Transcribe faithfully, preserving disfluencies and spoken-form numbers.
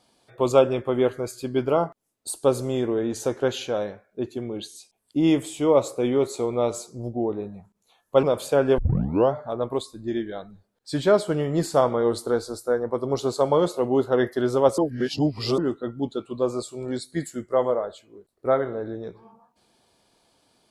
по задней поверхности бедра, спазмируя и сокращая эти мышцы. И все остается у нас в голени. Вся левая, она просто деревянная. Сейчас у нее не самое острое состояние, потому что самое острое будет характеризоваться как будто туда засунули спицу и проворачивают. Правильно или нет?